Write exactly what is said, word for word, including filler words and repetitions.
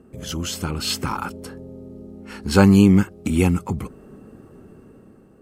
Zůstal stát. Za ním jen oblouk.